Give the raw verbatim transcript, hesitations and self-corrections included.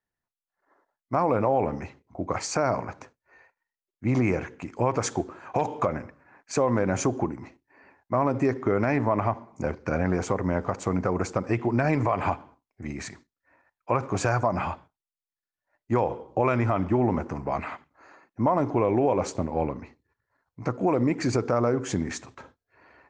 Mä olen Olmi. Kukas sä olet? Viljerkki. Ootasku. Hokkanen. Se on meidän sukunimi. Mä olen tiekko jo näin vanha. Näyttää neljä sormia ja katsoo niitä uudestaan. Ei kun näin vanha. Viisi. Oletko sä vanha? Joo, olen ihan julmetun vanha. Ja mä olen kuule Luolaston Olmi. Mutta kuule, miksi sä täällä yksin istut?